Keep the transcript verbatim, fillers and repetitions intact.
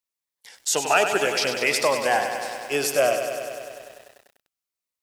So my prediction, based on that, is that